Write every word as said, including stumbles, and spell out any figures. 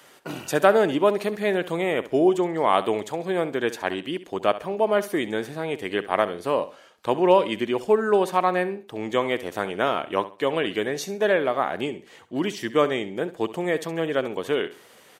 재단은 이번 캠페인을 통해 보호종료 아동 청소년들의 자립이 보다 평범할 수 있는 세상이 되길 바라면서 더불어 이들이 홀로 살아낸 동정의 대상이나 역경을 이겨낸 신데렐라가 아닌 우리 주변에 있는 보통의 청년이라는 것을